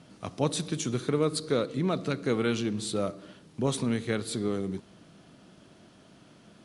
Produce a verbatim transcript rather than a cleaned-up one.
A podsjetit ću da Hrvatska ima takav režim sa Bosnom i Hercegovinom.